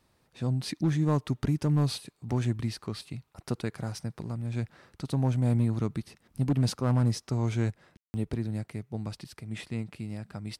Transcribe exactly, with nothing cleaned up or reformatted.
Že on si užíval tú prítomnosť Božej blízkosti. A toto je krásne podľa mňa, že toto môžeme aj my urobiť. Nebuďme sklamaní z toho, že neprídu nejaké bombastické myšlienky, nejaká